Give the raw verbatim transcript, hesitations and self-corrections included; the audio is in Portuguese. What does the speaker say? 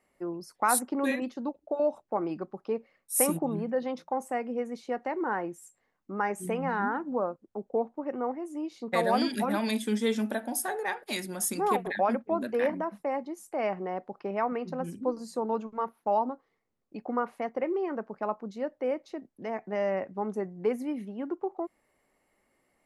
quase que no limite do corpo, amiga, porque sem Sim. comida a gente consegue resistir até mais, mas sem uhum. a água, o corpo não resiste. Então, Era olha, um, olha... realmente um jejum para consagrar mesmo, assim, não, quebrar olha o poder da fé de Esther, né? Porque realmente uhum. ela se posicionou de uma forma e com uma fé tremenda, porque ela podia ter, te, é, é, vamos dizer, desvivido por conta